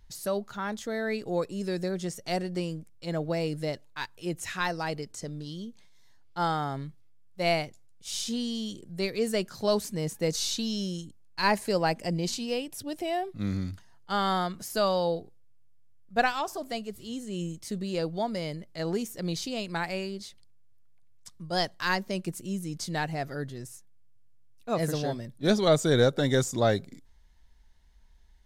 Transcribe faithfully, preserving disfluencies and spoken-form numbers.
so contrary, or either they're just editing in a way that I, it's highlighted to me um, that she, there is a closeness that she, I feel like, initiates with him. Mm-hmm. Um, so, but I also think it's easy to be a woman, at least, I mean, she ain't my age, but I think it's easy to not have urges oh, as a sure. woman. That's what I said. I think it's like,